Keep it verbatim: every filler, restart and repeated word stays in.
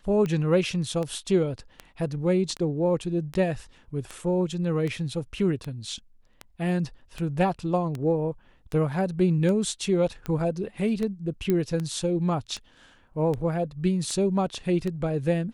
Four generations of Stuart had waged the war to the death with four generations of Puritans, and through that long war there had been no Stuart who had hated the Puritans so much, or who had been so much hated by them